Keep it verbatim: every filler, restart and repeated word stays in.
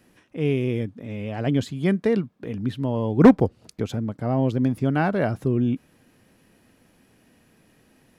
Eh, eh, al año siguiente, el, el mismo grupo que os acabamos de mencionar, Azul